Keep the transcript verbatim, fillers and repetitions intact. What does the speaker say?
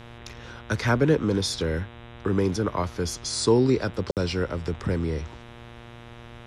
A cabinet minister remains in office solely at the pleasure of the premier.